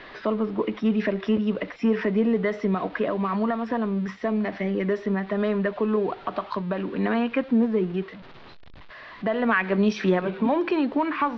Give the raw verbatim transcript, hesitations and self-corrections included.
طالبه سجق كيري فالكيري يبقى كتير فدي اللي دسمه اوكي، او معموله مثلا بالسمنه فهي دسمه تمام، ده كله اتقبله، انما هي كانت مزيته، ده اللي ما عجبنيش فيها. بس ممكن يكون حظ